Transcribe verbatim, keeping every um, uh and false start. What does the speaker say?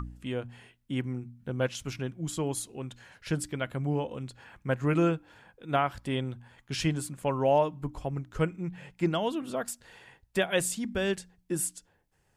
wir eben ein Match zwischen den Usos und Shinsuke Nakamura und Matt Riddle nach den Geschehnissen von Raw bekommen könnten. Genauso, du sagst, der I C-Belt ist